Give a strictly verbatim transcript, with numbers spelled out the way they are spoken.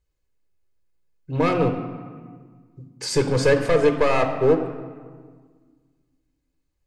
Mano, você consegue fazer com a pouco?